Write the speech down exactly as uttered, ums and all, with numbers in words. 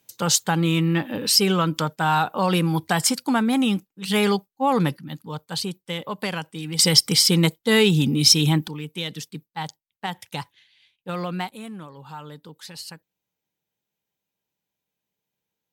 tosta, niin silloin tota olin, mutta sitten kun mä menin reilu kolmekymmentä vuotta sitten operatiivisesti sinne töihin, niin siihen tuli tietysti pät, pätkä, jolloin mä en ollut hallituksessa.